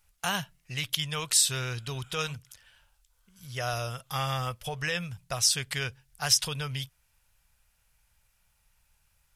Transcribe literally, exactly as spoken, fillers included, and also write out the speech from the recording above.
à l'équinoxe d'automne, il y a un problème parce que astronomique.